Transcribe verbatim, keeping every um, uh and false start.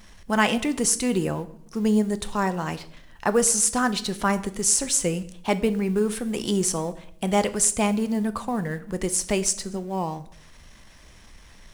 When I entered the studio, glooming in the twilight, I was astonished to find that the Circe had been removed from the easel and that it was standing in a corner with its face to the wall.